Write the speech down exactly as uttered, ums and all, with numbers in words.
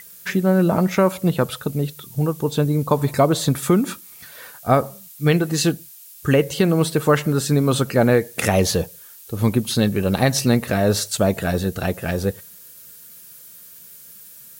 verschiedene Landschaften. Ich habe es gerade nicht hundertprozentig im Kopf. Ich glaube, es sind fünf. Äh, wenn du diese Plättchen, du musst dir vorstellen, das sind immer so kleine Kreise. Davon gibt es entweder einen einzelnen Kreis, zwei Kreise, drei Kreise.